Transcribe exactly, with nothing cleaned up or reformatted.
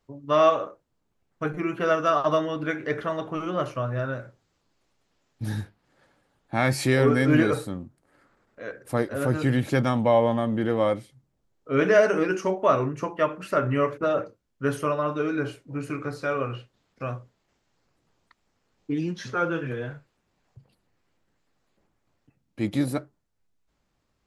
Daha fakir ülkelerden adamı direkt ekranla koyuyorlar şu an yani. Her şey O örneğin ölüyor. diyorsun. E, Fa- Evet, fakir evet. ülkeden bağlanan biri var. Öyle yer öyle çok var. Onu çok yapmışlar. New York'ta restoranlarda öyle bir sürü kasiyer var şu an. İlginç işler dönüyor ya. Peki sen-